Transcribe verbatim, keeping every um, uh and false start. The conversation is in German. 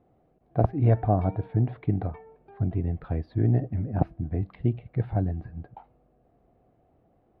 Das Ehepaar hatte fünf Kinder, von denen drei Söhne im Ersten Weltkrieg gefallen sind.